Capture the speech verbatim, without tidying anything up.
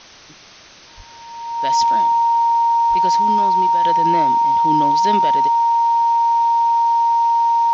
best friend. Because who knows me better than them, and who knows them better than